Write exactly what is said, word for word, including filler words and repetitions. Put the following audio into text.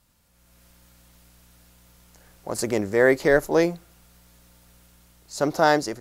Once again, very carefully. Sometimes if